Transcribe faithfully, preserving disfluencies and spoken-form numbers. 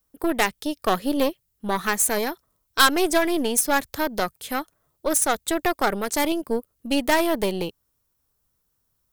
କୁ ଡାକି କହିଲେ, ମହାଶୟ, ଆମେ ଜଣେ ନିଃସ୍ୱାର୍ଥ ଦକ୍ଷ ଓ ସଚ୍ଚୋଟ କର୍ମଚାରୀଙ୍କୁ ବିଦାୟ ଦେଲେ।